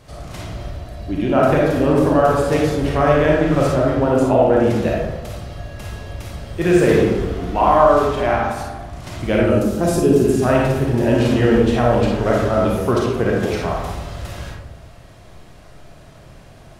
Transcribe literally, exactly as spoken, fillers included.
We do not get to learn from our mistakes and try again because everyone is already dead. It is a large ask to get an unprecedented scientific and engineering challenge correct on the first critical try.